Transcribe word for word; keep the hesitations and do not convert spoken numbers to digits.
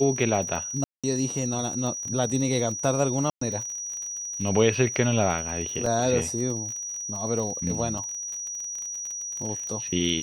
Uh, qué lata. No, yo dije, no, no, no, la tiene que cantar de alguna manera. No puede ser que no la haga, dije. Claro, sí. sí no, pero mm. es bueno. Me gustó. Sí.